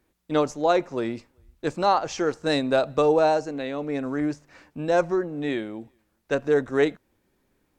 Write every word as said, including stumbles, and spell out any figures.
You know, it's likely, if not a sure thing, that Boaz and Naomi and Ruth never knew that their great